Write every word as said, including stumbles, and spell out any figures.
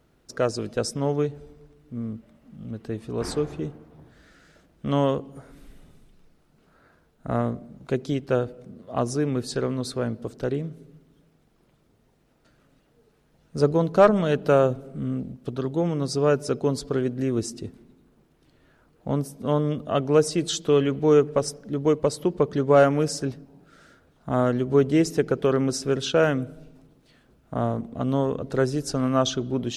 рассказывать основы этой философии, но какие-то азы мы все равно с вами повторим. Закон кармы — это по-другому называется закон справедливости. Он, он огласит, что любой, любой поступок, любая мысль, любое действие, которое мы совершаем, оно отразится на наших будущих